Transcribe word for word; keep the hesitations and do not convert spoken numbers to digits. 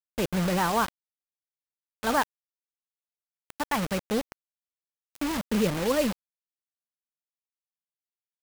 เสร็จหนึ่งไปแล้วอะแล้วแบบถ้าแต่งไปปุ๊บทุกอย่างเปลี่ยนเลย